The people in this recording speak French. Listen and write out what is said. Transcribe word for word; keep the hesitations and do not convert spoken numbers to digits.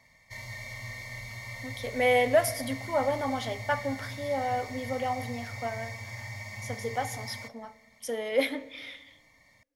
Ok, mais Lost, du coup, ah ouais, non, moi j'avais pas compris euh, où il voulait en venir, quoi. Ça faisait pas sens pour moi. C'est...